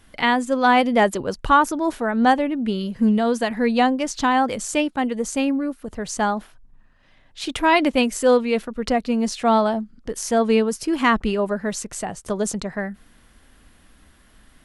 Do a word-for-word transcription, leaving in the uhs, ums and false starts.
as delighted as it was possible for a mother to be who knows that her youngest child is safe under the same roof with herself. She tried to thank Sylvia for protecting Estralla, but Sylvia was too happy over her success to listen to her.